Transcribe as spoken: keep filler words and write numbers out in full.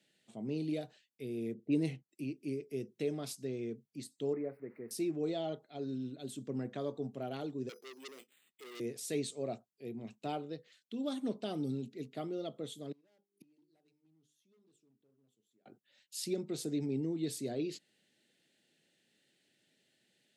familia, eh, tienes eh, eh, temas de historias de que sí, voy a, al, al supermercado a comprar algo y después viene eh, seis horas eh, más tarde. Tú vas notando el, el cambio de la personalidad y la disminución de su entorno social. Siempre se disminuye si ahí